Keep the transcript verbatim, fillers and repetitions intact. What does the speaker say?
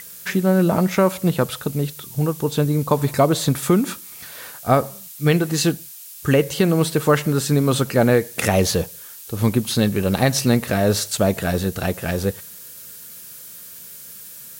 verschiedene Landschaften. Ich habe es gerade nicht hundertprozentig im Kopf. Ich glaube, es sind fünf. Äh, wenn du diese Plättchen, du musst dir vorstellen, das sind immer so kleine Kreise. Davon gibt es entweder einen einzelnen Kreis, zwei Kreise, drei Kreise.